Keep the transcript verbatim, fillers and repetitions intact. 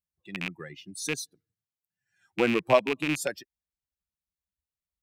immigration system. When Republicans such